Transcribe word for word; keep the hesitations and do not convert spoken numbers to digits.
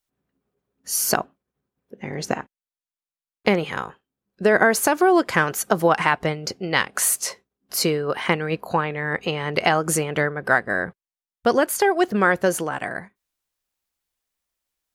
So, there's that. Anyhow, there are several accounts of what happened next to Henry Quiner and Alexander McGregor. But let's start with Martha's letter.